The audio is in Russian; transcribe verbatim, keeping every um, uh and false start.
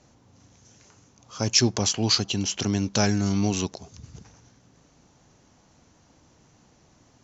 хочу послушать инструментальную музыку